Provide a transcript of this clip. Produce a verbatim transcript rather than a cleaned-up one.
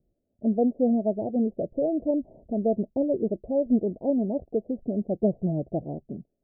Und wenn Scheherazade nicht erzählen kann, dann werden alle ihre tausend und eine Nachtgeschichten in Vergessenheit geraten.